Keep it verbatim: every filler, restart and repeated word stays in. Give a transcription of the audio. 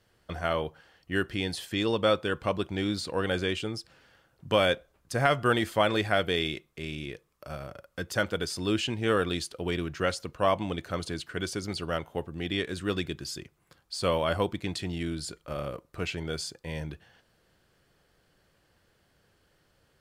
on how Europeans feel about their public news organizations. But to have Bernie finally have a a uh, attempt at a solution here, or at least a way to address the problem when it comes to his criticisms around corporate media, is really good to see. So I hope he continues uh, pushing this and